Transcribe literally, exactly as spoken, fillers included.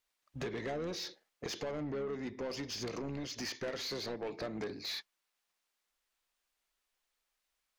De vegades es poden veure dipòsits de runes disperses al voltant d'ells.